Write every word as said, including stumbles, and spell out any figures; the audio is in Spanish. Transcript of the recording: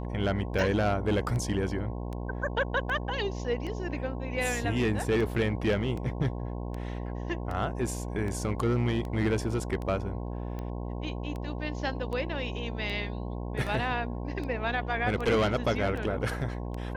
en la mitad de la, de la conciliación. ¿En serio se reconciliaron en la mitad? Sí, en serio, frente a mí. Ah, es, es, son cosas muy, muy graciosas que pasan. Y, y tú pensando, bueno, y, y me, me, van a, me van a pagar bueno, por pero van a pagar, ¿no? Claro.